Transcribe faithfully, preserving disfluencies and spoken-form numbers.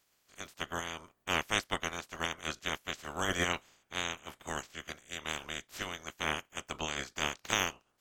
Instagram, uh, Facebook and Instagram as Jeff Fisher Radio. And, of course, you can email me, chewing the fat at the blaze dot com.